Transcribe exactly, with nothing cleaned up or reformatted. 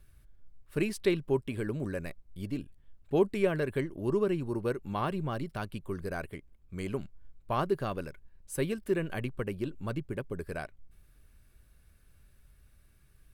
Freestyle போட்டிகளும் உள்ளன, இதில் போட்டியாளர்கள் ஒருவரை ஒருவர் மாறி மாறி தாக்கிக் கொள்கிறார்கள், மேலும் பாதுகாவலர் செயல்திறன் அடிப்படையில் மதிப்பிடப்படுகிறார்.